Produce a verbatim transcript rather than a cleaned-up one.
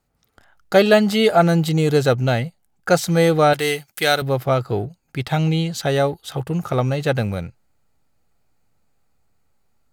कल्याणजी-आनंदजीनि रोजाबनाय "कस्मे वादे प्यार वफा" खौ बिथांनि सायाव सावथुन खालामनाय जादोंमोन।